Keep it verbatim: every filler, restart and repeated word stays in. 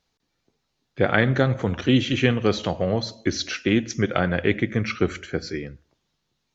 Der Eingang von griechischen Restaurants ist stets mit einer eckigen Schrift versehen.